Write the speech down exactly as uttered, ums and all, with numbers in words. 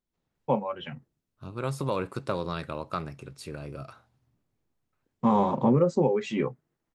そばもあるじゃん。油そば俺食ったことないからわかんないけど違いが。ああ、油そば美味しいよ。